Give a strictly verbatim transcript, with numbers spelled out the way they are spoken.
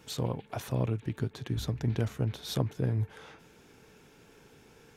So I thought it'd be good to do something different, something